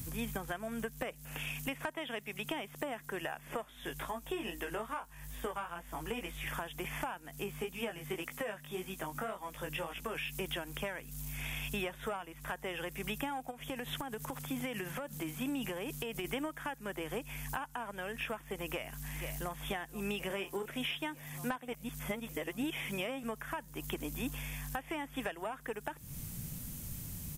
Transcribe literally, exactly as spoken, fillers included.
Ils vivent dans un monde de paix. Les stratèges républicains espèrent que la force tranquille de Laura saura rassembler les suffrages des femmes et séduire les électeurs qui hésitent encore entre George Bush et John Kerry. Hier soir, les stratèges républicains ont confié le soin de courtiser le vote des immigrés et des démocrates modérés à Arnold Schwarzenegger. L'ancien immigré autrichien, marié démocrate des Kennedy, a fait ainsi valoir que le parti